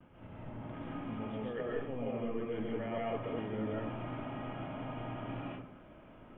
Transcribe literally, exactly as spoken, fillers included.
We'll start pulling a really good route through there.